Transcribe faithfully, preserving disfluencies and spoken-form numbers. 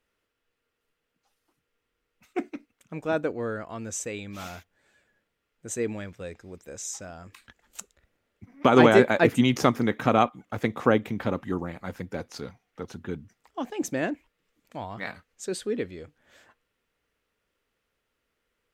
I'm glad that we're on the same uh, the same wavelength with this. Uh, By the I way, did, I, I, if you need something to cut up, I think Craig can cut up your rant. I think that's a that's a good. Oh, thanks, man. Aw, yeah, so sweet of you.